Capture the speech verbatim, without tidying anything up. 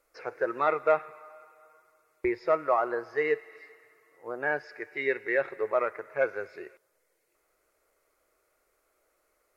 صحة المرضى بيصلوا على الزيت، وناس كتير بياخدوا بركة هذا الزيت.